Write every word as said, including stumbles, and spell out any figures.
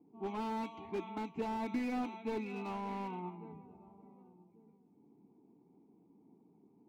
وعاد خدمته بيد الله